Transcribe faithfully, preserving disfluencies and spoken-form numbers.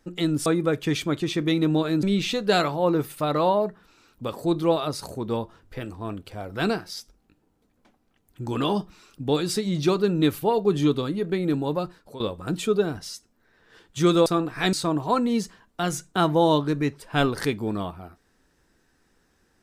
انسانی و کشمکش بین ما میشه در حال فرار و خود را از خدا پنهان کردن است. گناه باعث ایجاد نفاق و جدایی بین ما و خداوند شده است. جدا انسان ها نیز از عواقب تلخ گناه هست.